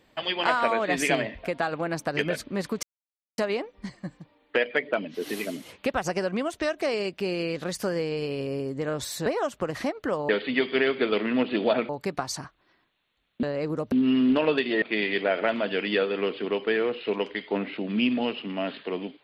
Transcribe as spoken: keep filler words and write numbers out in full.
Muy buenas ah, tardes, ahora sí, dígame. ¿Qué tal? Buenas tardes. ¿Me, ¿Me escucha bien? Perfectamente, sí, dígame. ¿Qué pasa? ¿Que dormimos peor que, que el resto de, de los europeos, por ejemplo? Yo sí, yo creo que dormimos igual. ¿O qué pasa? Europeo. No lo diría que la gran mayoría de los europeos, solo que consumimos más productos